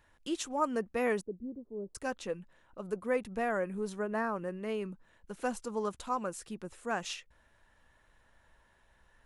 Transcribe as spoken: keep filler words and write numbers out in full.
each one that bears the beautiful escutcheon of the great baron whose renown and name the festival of Thomas keepeth fresh.